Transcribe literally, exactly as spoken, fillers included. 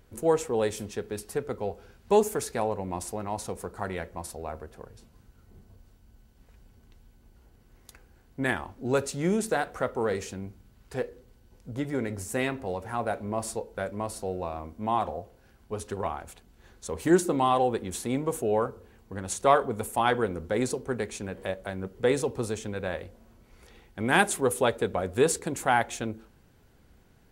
Force relationship is typical both for skeletal muscle and also for cardiac muscle laboratories. Now, let's use that preparation to give you an example of how that muscle, that muscle uh, model was derived. So here's the model that you've seen before. We're going to start with the fiber in the basal prediction at A, in the basal position at A. And that's reflected by this contraction